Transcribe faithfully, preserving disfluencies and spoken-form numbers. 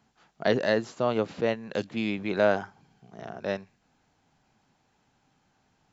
I I saw your friend agree with it lah ya then